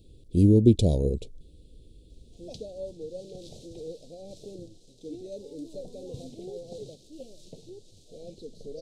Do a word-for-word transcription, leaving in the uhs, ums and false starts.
he will be tolerant.